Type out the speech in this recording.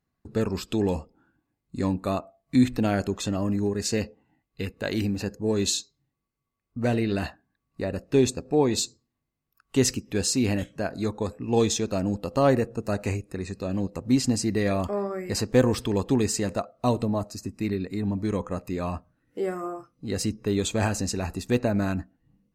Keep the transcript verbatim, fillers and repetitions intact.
perustulo, jonka yhtenä ajatuksena on juuri se, että ihmiset vois välillä jäädä töistä pois, keskittyä siihen, että joko loisi jotain uutta taidetta tai kehittelisi jotain uutta bisnesideaa, Oi. ja se perustulo tulisi sieltä automaattisesti tilille ilman byrokratiaa. Joo. Ja sitten jos vähäsen se lähtisi vetämään,